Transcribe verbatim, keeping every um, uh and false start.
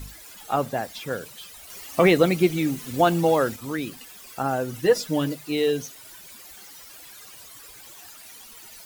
of that church. Okay, let me give you one more Greek. Uh, this one is